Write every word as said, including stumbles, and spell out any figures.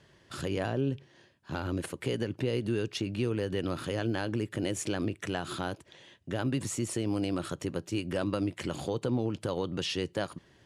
חייל, המפקד על פי העדויות שהגיעו לידינו, החייל נהג להיכנס למקלחת, גם בבסיס האימונים החטיבתי, גם במקלחות המאולתרות בשטח.